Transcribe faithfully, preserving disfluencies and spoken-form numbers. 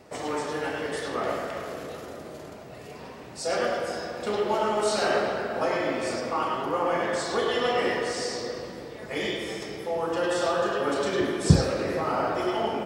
Seventh to one oh seven, ladies upon romance, Whitney Liggins. Eighth for Judge Sargent was two seventy-five. The only